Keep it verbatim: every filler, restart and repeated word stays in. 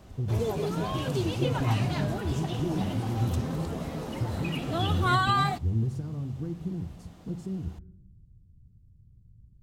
You'll miss out on great connects like Sandy.